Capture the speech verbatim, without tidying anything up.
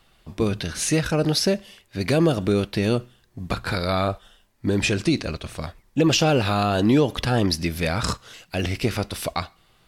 הרבה יותר שיח על הנושא, וגם הרבה יותר בקרה ממשלתית על התופעה. למשל, הניו יורק טיימס דיווח על היקף התופעה.